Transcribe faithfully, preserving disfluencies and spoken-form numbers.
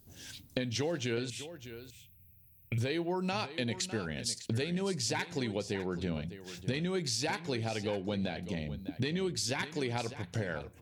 And Georgia's, Georgia's they were not they inexperienced. Were not inexperienced. They knew exactly, they knew what, exactly they what they were doing. They, were doing. They knew exactly they knew how to go exactly win that game. Win that they knew exactly, they knew exactly how to prepare.